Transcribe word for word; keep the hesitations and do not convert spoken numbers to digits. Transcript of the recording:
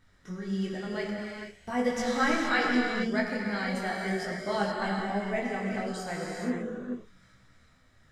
breathe. And I'm like, by the time I even recognize that there's a bug, I'm already on the other side of the room.